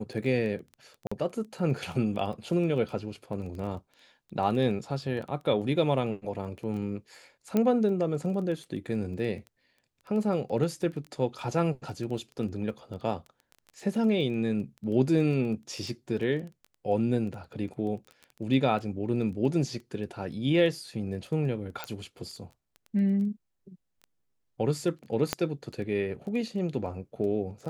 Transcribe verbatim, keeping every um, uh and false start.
어 되게 어 따뜻한 그런 마 초능력을 가지고 싶어 하는구나. 나는 사실 아까 우리가 말한 거랑 좀 상반된다면 상반될 수도 있겠는데 항상 어렸을 때부터 가장 가지고 싶던 능력 하나가 세상에 있는 모든 지식들을 얻는다. 그리고 우리가 아직 모르는 모든 지식들을 다 이해할 수 있는 초능력을 가지고 싶었어. 음, 어렸을 어렸을 때부터 되게 호기심도 많고